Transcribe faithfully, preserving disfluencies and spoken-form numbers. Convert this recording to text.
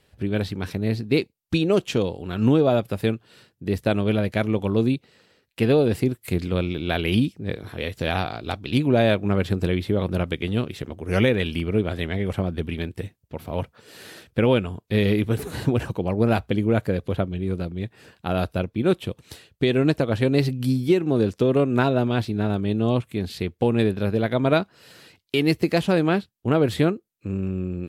primeras imágenes de Pinocho, una nueva adaptación de esta novela de Carlo Collodi, que debo decir que lo, la leí, había visto ya la, la película y alguna versión televisiva cuando era pequeño y se me ocurrió leer el libro y madre mía, qué cosa más deprimente, por favor. Pero bueno, eh, y pues, bueno, como algunas de las películas que después han venido también a adaptar Pinocho. Pero en esta ocasión es Guillermo del Toro, nada más y nada menos, quien se pone detrás de la cámara. En este caso, además, una versión mmm,